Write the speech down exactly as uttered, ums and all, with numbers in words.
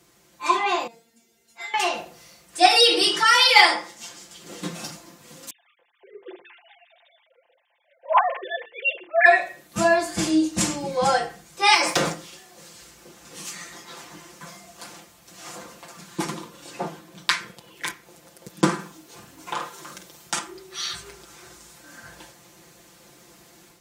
Evet. Evet. Teddy, be quiet. First, three, two, one. Test.